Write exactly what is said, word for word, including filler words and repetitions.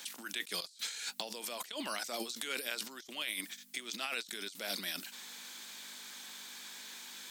ridiculous. Although Val Kilmer, I thought, was good as Bruce Wayne, he was not as good as Batman.